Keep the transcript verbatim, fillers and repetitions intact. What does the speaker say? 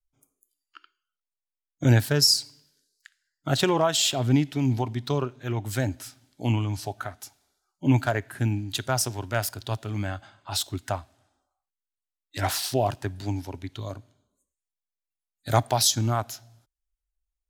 În Efes, în acel oraș a venit un vorbitor elocvent, unul înfocat, unul care când începea să vorbească, toată lumea asculta. Era foarte bun vorbitor. Era pasionat.